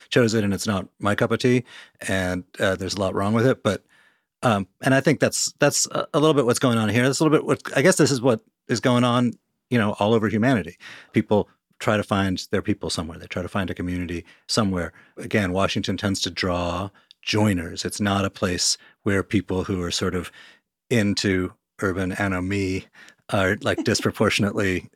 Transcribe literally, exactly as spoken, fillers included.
chosen, and it's not my cup of tea, and uh, there's a lot wrong with it. But um, and I think that's that's a little bit what's going on here. That's a little bit what I guess this is what is going on, you know, all over humanity. People try to find their people somewhere. They try to find a community somewhere. Again, Washington tends to draw joiners. It's not a place where people who are sort of into urban anomie are like disproportionately